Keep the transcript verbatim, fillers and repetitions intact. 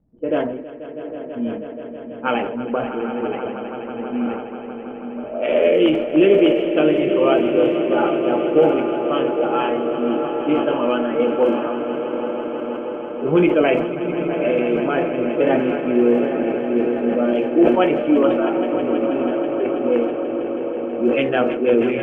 Jadi alay membahas it's a little bit challenging for us because we are born with fans and this time around I am born now. The whole is like a match in Pyramid Heroes, but like open is heroes you end up uh, winning